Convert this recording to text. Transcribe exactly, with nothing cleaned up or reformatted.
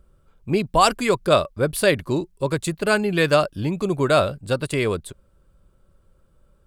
మీ park యొక్క వెబ్సైట్కు ఒక చిత్రాన్ని లేదా లింక్ను కూడా జతచేయవచ్చు.